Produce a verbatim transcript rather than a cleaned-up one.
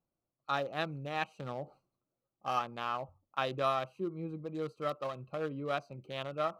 I am national uh, now. I uh, shoot music videos throughout the entire U S and Canada.